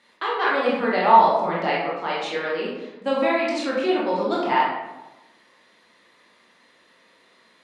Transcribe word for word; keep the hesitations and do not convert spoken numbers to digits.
I've not really heard at all, Thorndyke replied cheerily, though very disreputable to look at.